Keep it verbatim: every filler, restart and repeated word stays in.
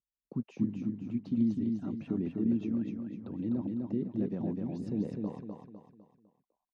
Coutume d'utiliser un piolet démesuré dont l'énormité l'avait rendu célèbre.